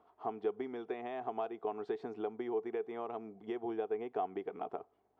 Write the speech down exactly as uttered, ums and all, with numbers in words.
हम जब भी मिलते हैं हमारी कॉन्वर्सेशंस लंबी होती रहती हैं और हम ये भूल जाते हैं कि काम भी करना था।